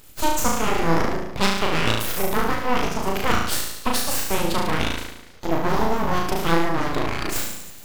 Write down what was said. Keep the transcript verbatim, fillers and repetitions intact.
Hexagon pesticides and brought her into the clutch of the spiritual black, in a way no one to find the wanderers.